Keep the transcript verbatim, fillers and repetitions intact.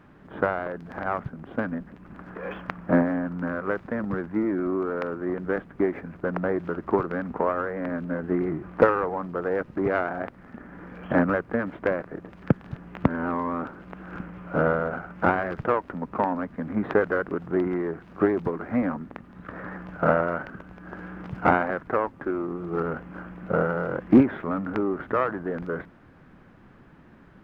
side, House and Senate. Yes. And uh, let them review uh, the investigations been made by the Court of Inquiry and uh, the thorough one by the F B I, and let them staff it. Now, uh, uh, I have talked to McCormick, and he said that would be agreeable to him. Uh, I have talked to uh, uh, Eastland, who started the investigation.